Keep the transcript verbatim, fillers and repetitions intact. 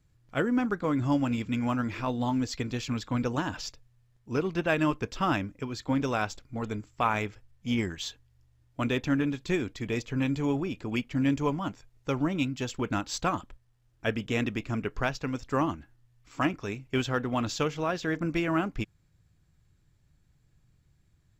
I remember going home one evening wondering how long this condition was going to last. Little did I know at the time it was going to last more than five years. One day turned into two, two days turned into a week, a week turned into a month. The ringing just would not stop. I began to become depressed and withdrawn. Frankly, it was hard to want to socialize or even be around people.